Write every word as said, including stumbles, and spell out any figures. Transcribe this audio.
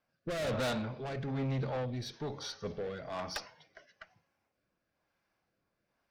Well then, why do we need all these books? The boy asked.